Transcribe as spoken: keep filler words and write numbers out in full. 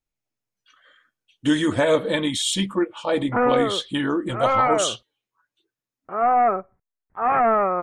Do you have any secret hiding place here in the house?